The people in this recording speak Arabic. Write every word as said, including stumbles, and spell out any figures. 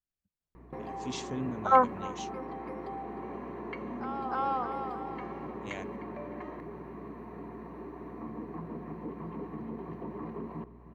مفيش فيلم ما اه عجبناش يعني.